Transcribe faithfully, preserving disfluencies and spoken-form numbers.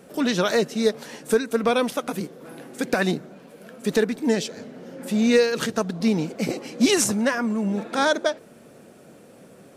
كل الإجراءات هي في البرامج الثقافية، في التعليم، في تربية الناشئة، في الخطاب الديني. يلزم نعملوا مقاربة.